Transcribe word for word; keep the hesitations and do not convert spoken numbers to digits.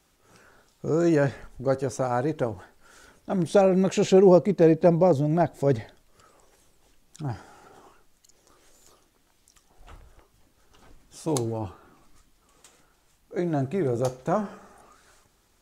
Öjjaj, gatya szárítom. Nem száradnak sose ruha, kiterítem, bazdmeg, megfagy. Szóval, innen kivezette.